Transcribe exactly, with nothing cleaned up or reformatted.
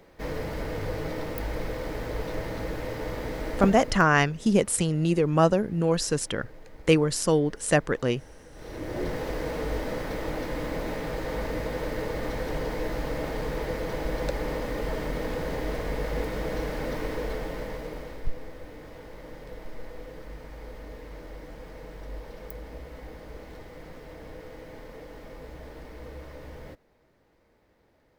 From that time, he had seen neither mother nor sister. They were sold separately.